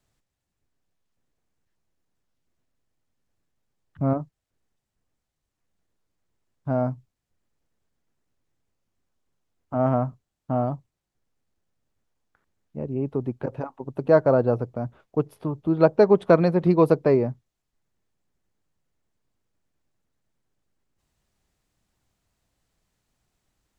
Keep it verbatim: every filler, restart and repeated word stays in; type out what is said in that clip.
हाँ। हाँ। हाँ। हाँ। हाँ। यार यही तो दिक्कत है, अब तो क्या करा जा सकता है? कुछ तु, तुझे लगता है कुछ करने से ठीक हो सकता ही है?